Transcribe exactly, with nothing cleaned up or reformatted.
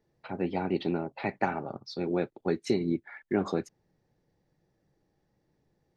他的压力真的太大了，所以我也不会建议任何